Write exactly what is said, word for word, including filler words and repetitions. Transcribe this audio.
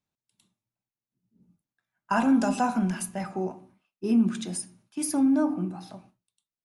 арван долоохон настай хүү энэ мөчөөс тис өмнөө хүн болов.